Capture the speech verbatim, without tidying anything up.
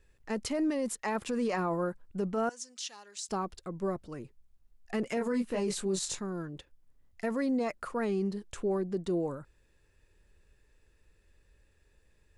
At ten minutes after the hour, the buzz and chatter stopped abruptly, and every face was turned, every neck craned toward the door.